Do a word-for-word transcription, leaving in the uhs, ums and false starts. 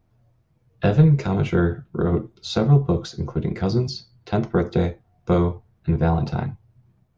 Evan Commager wrote several books including "Cousins", "Tenth Birthday", "Beau", and "Valentine".